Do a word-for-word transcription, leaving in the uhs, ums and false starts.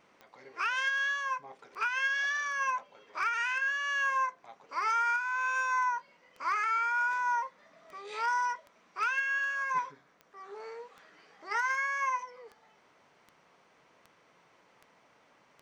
माफ कर दे, माफ कर दे, माफ कर दे।